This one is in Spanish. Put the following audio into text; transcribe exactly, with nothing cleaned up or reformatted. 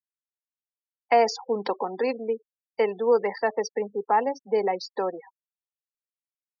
Es, junto con Ridley, el dúo de jefes principales de la historia.